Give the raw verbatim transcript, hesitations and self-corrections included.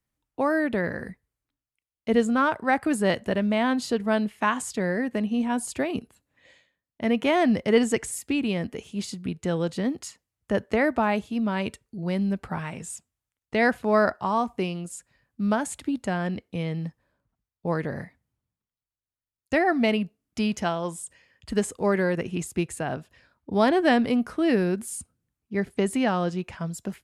order. It is not requisite that a man should run faster than he has strength. And again, it is expedient that he should be diligent, that thereby he might win the prize. Therefore, all things must be done in order. There are many details to this order that he speaks of. One of them includes your physiology comes before